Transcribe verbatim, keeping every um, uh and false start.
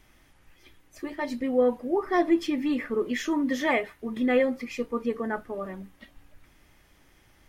"Słychać było głuche wycie wichru i szum drzew, uginających się pod jego naporem."